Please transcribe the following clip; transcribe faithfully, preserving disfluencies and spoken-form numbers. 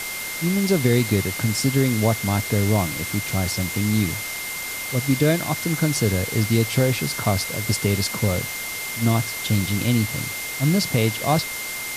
Humans are very good at considering what might go wrong if we try something new. What we don't often consider is the atrocious cost of the status quo, not changing anything. On this page, ask